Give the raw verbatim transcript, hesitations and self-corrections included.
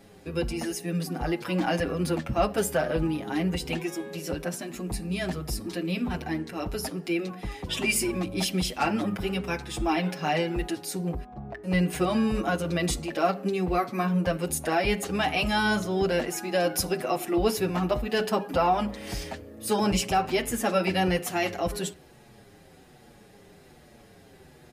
über dieses, wir müssen alle bringen, also unseren Purpose da irgendwie ein, wo ich denke, so, wie soll das denn funktionieren? So, das Unternehmen hat einen Purpose und dem schließe ich mich an und bringe praktisch meinen Teil mit dazu. In den Firmen, also Menschen, die dort New Work machen, da wird es da jetzt immer enger, so, da ist wieder zurück auf los, wir machen doch wieder Top-Down. So, und ich glaube, jetzt ist aber wieder eine Zeit aufzustehen.